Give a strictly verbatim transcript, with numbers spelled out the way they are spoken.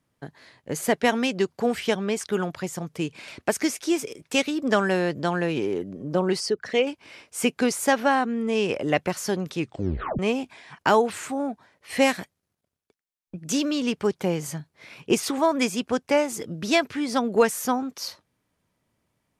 Heu, ça permet de confirmer ce que l'on pressentait. Parce que ce qui est terrible dans le dans le dans le secret, c'est que ça va amener la personne qui est concernée à, au fond, faire dix mille hypothèses et souvent des hypothèses bien plus angoissantes